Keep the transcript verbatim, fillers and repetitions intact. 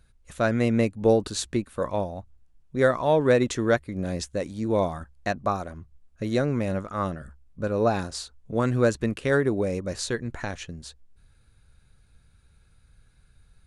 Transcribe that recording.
if I may make bold to speak for all, we are all ready to recognize that you are, at bottom, a young man of honor, but alas, one who has been carried away by certain passions.